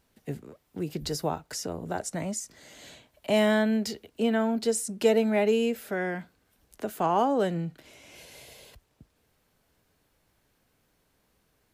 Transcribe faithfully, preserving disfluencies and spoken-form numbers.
if we could just walk. So that's nice. And, you know, just getting ready for the fall and